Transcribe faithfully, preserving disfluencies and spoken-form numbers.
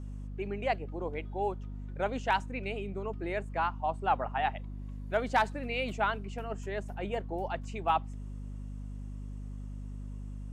Team India के पूर्व head coach Ravi Shastri ने इन दोनों प्लेयर्स का हौसला बढ़ाया है। रवि शास्त्री ने ईशान किशन और श्रेयस अय्यर को अच्छी वापसी